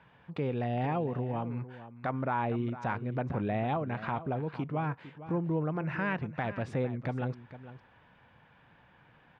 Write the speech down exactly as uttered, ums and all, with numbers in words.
เกณฑ์แล้วรวมกำไรจากเงินปันผลแล้วนะครับเราก็คิดว่ารวมๆแล้วมัน ห้าถึงแปดเปอร์เซ็นต์ กำลัง